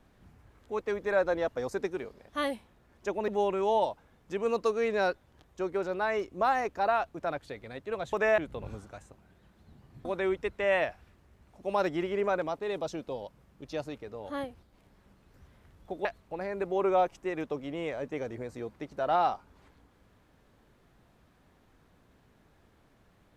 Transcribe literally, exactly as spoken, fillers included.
こうやって浮いてる間にやっぱ寄せてくるよね。はい。じゃあこのボールを自分の得意な状況じゃない前から打たなくちゃいけないっていうのがここでシュートの難しさ。ここで浮いててここまでギリギリまで待てればシュートを打ちやすいけど、はい、こここの辺でボールが来ている時に相手がディフェンス寄ってきたら